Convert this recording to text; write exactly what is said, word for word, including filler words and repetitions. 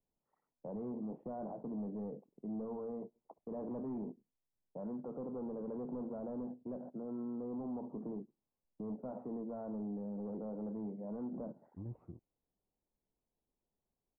يعني ايه يمشيها على حسب المزاج اللي هو ايه الأغلبية. يعني انت ترضى ان الأغلبية تنام زعلانة؟ لا، احنا نايمين مبسوطين، ما ينفعش نزعل ال- الأغلبية. يعني انت ماشي.